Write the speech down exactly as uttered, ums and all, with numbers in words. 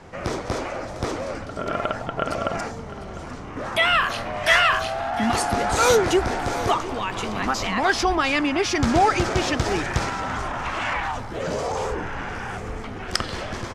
Must have been stupid fuck watching my Must back. marshal my ammunition more efficiently.